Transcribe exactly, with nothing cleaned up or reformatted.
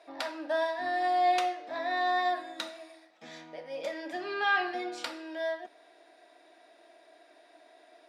I'm by my lip, baby, in the moment you know.